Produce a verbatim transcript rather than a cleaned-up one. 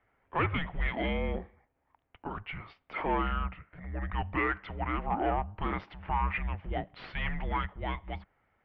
I think we all are just tired and want to go back to whatever our best version of what seemed like what was